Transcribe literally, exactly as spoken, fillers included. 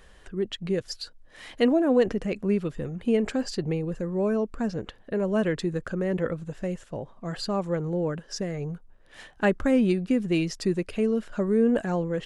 rich gifts, and when I went to take leave of him, he entrusted me with a royal present and a letter to the Commander of the Faithful, our sovereign lord, saying, I pray you give these to the Caliph Harun al-Rashid,